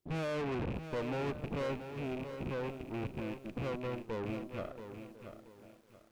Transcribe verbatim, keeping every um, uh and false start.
Pair with the most first team close with the determined bowling card.